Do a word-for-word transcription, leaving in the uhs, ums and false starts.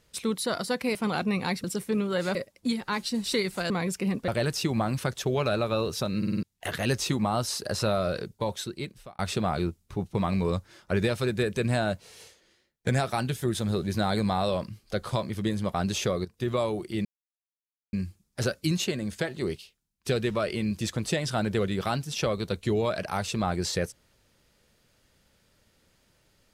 slutte sig, og så kan forretningen aktie altså finde ud af, hvad I aktiechefer at markedet skal hen. Der er relativt mange faktorer, der allerede sådan er relativt meget altså, bokset ind for aktiemarkedet på, på mange måder. Og det er derfor, det er den her, den her rentefølsomhed, vi snakkede meget om, der kom i forbindelse med rentechokket, det var jo en... en altså, indtjeningen faldt jo ikke. Så det var en diskonteringsrente, det var de rentechokket, der gjorde, at aktiemarkedet satte.